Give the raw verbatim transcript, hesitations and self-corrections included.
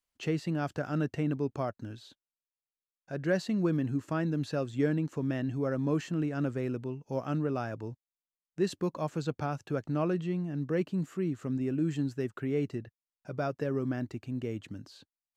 chasing after unattainable partners. Addressing women who find themselves yearning for men who are emotionally unavailable or unreliable, this book offers a path to acknowledging and breaking free from the illusions they've created about their romantic engagements.